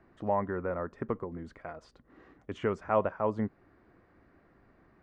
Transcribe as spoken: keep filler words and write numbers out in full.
longer than our typical newscast. It shows how the housing